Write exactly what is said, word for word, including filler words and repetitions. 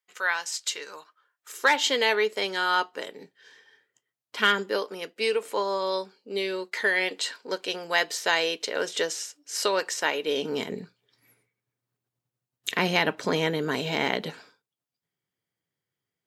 for us to freshen everything up, and Tom built me a beautiful new current looking website. It was just so exciting, and I had a plan in my head.